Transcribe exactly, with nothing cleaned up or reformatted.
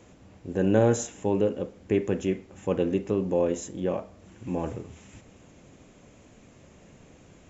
the nurse folded a paper jib for the little boy's yacht model